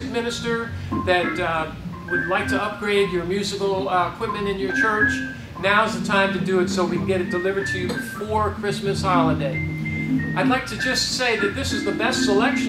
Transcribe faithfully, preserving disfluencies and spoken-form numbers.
Minister that uh, would like to upgrade your musical uh, equipment in your church, now's the time to do it so we can get it delivered to you before Christmas holiday. I'd like to just say that this is the best selection